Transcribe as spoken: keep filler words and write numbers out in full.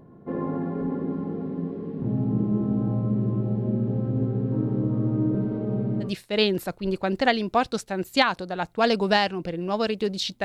differenza, quindi quant'era l'importo stanziato dall'attuale governo per il nuovo reddito di cittadinanza